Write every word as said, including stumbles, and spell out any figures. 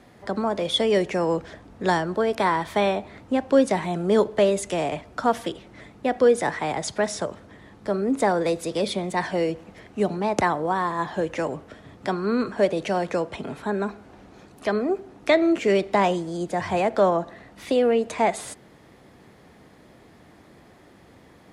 咁我哋需要做兩杯咖啡，一杯就係 milk base 嘅 coffee， 一杯就係 espresso。咁就你自己選擇去用咩豆啊去做，咁佢哋再做評分咯。咁跟住第二就係一個 theory test。